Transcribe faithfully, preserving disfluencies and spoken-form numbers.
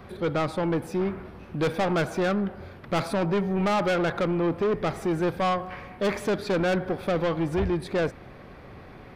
dans son métier de pharmacienne, par son dévouement vers la communauté et par ses efforts exceptionnels pour favoriser l'éducation.